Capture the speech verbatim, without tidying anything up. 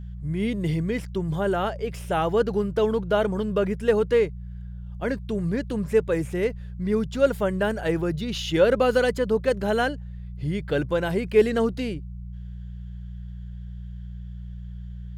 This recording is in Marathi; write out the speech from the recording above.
मी नेहमीच तुम्हाला एक सावध गुंतवणूकदार म्हणून बघितले होते आणि तुम्ही तुमचे पैसे म्युच्युअल फंडांऐवजी शेअर बाजाराच्या धोक्यात घालाल ही कल्पनाही केली नव्हती.